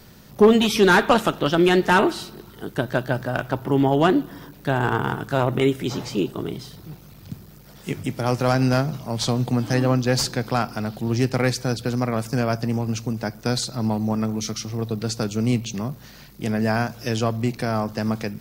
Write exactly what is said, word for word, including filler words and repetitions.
condicionat pels factors ambientals que, que, que, que, que promouen que, que el medi físic sigui com és. I, i per altra banda, el segon comentari llavors és que, clar, en ecologia terrestre després Margalef també va tenir molts més contactes amb el món anglosaxó, sobretot dels Estats Units, no? I en allà és obvi que el tema aquest